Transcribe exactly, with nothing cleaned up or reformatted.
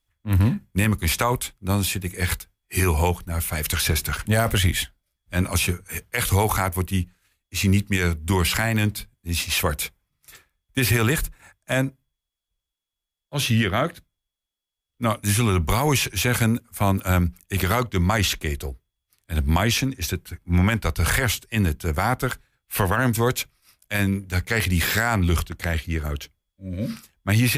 Mm-hmm. Neem ik een stout, dan zit ik echt heel hoog naar vijftig, zestig. Ja, precies. En als je echt hoog gaat, wordt die, is hij niet meer doorschijnend, is hij zwart. Het is heel licht. En als je hier ruikt, nou, dan zullen de brouwers zeggen van, um, ik ruik de maisketel. En het maisen is het moment dat de gerst in het water verwarmd wordt. En daar krijg je die graanluchten krijg je hieruit. Mm-hmm. Maar hier